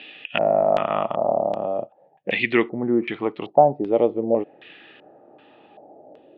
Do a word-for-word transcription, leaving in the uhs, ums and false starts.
гідроакумулюючих електростанцій. Зараз ви можете